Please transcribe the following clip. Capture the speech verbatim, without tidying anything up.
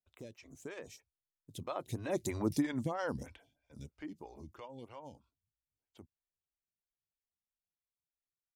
Catching fish. It's about connecting with the environment and the people who call it home.